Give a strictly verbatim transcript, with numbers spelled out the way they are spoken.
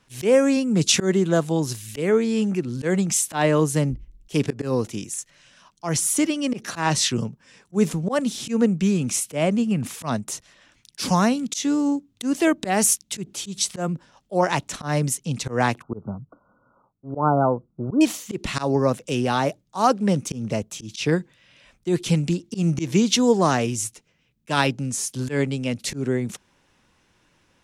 varying maturity levels, varying learning styles and capabilities, are sitting in a classroom with one human being standing in front, trying to do their best to teach them or at times interact with them. While with the power of A I augmenting that teacher, there can be individualized guidance, learning, and tutoring.